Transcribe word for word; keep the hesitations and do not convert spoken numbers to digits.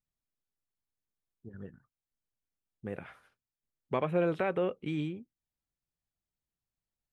Ya, mira. Mira, va a pasar el rato y